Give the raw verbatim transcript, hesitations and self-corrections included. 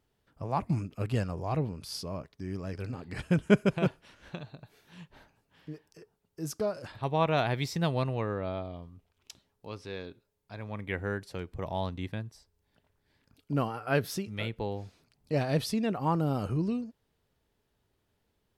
A lot of them, again, a lot of them suck, dude. Like, they're not good. it, it's got. How about, uh, have you seen that one where, um, what was it? I didn't want to get hurt, so we put it all on defense. No, I've seen Maple. Uh, yeah, I've seen it on uh, Hulu.